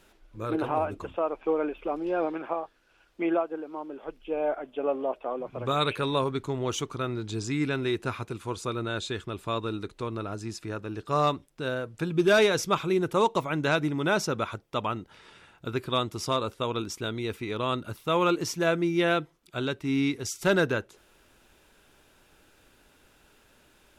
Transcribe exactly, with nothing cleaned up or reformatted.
منها انتصار الثورة الإسلامية ومنها ميلاد الإمام الحجة عجل الله تعالى فرجه. بارك الله بكم وشكرا جزيلا لإتاحة الفرصة لنا شيخنا الفاضل دكتورنا العزيز في هذا اللقاء. في البداية اسمح لي نتوقف عند هذه المناسبة حتى طبعا ذكرى انتصار الثورة الإسلامية في إيران، الثورة الإسلامية التي استندت